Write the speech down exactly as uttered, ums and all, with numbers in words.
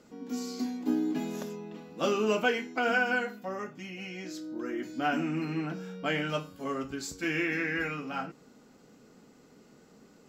The love I bear for these brave men, my love for this dear land.